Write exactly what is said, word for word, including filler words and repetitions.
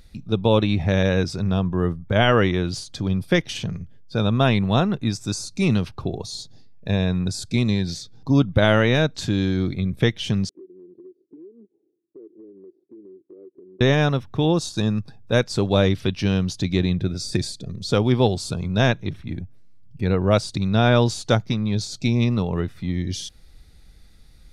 the body has a number of barriers to infection. So the main one is the skin, of course, and the skin is a good barrier to infections. Down, of course, then that's a way for germs to get into the system. So we've all seen that. If you get a rusty nail stuck in your skin, or if you